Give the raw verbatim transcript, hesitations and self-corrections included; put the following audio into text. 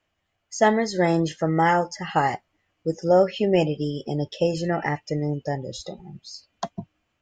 Summers range from mild to hot, with low humidity and occasional afternoon thunderstorms.